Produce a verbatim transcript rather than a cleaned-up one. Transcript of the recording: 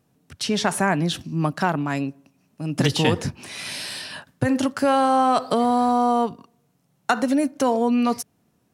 cinci șase ani, nici măcar mai în trecut. De ce? Pentru că uh, a devenit o noțiune